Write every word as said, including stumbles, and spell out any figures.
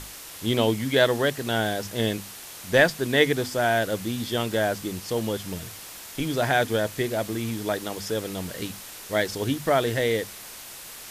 You know, you got to recognize, and that's the negative side of these young guys getting so much money. He was a high draft pick. I believe he was like number seven, number eight, right? So he probably had